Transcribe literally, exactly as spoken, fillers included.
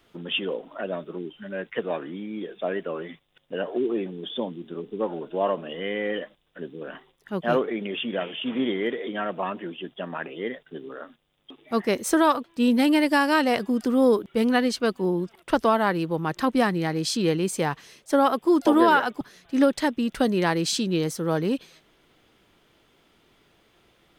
မရှိတော့အဲဒါသူတို့နည်းနည်းခက်သွားပြီစားရတော့လေအဲအိုးအိမ်ကိုစွန့်ပြီးသူတို့ဒီဘက်ကိုသွားတော့မယ်တဲ့အဲ့လိုပြောတာဟုတ်ကဲ့အဲ့လိုအိမ်တွေရှိတာရှိသေးတယ်တဲ့အိမ်ကတော့ဘာမှမဖြစ်ဘူးကြမ်းပါတယ်တဲ့အဲ့လိုပြောတာဟုတ်ကဲ့ဆိုတော့ဒီနိုင်ငံတကာကလည်းအခုသူတို့ဘင်္ဂလားဒေ့ရှ်ဘက်ကိုထွက်သွားတာတွေပေါ်မှာထောက်ပြနေတာတွေရှိတယ်လေဆရာဆိုတော့အခုသူတို့ကအခုဒီလိုထပ်ပြီးထွက်နေတာတွေရှိနေတယ်ဆိုတော့လေ